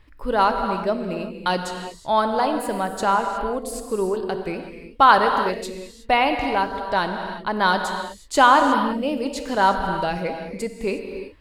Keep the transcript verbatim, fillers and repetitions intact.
ਖੁਰਾਕ ਨਿਗਮ ਨੇ ਅੱਜ ਔਨਲਾਈਨ ਸਮਾਚਾਰ ਪੋਰਟ ਸਕਰੋਲ ਅਤੇ ਭਾਰਤ ਵਿੱਚ ਪੈਂਹਠ ਲੱਖ ਟਨ ਅਨਾਜ ਚਾਰ ਮਹੀਨੇ ਵਿੱਚ ਖ਼ਰਾਬ ਹੁੰਦਾ ਹੈ, ਜਿੱਥੇ